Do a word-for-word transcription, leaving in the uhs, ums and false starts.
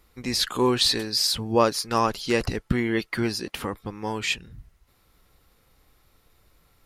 These courses was not yet a prerequisite for promotion.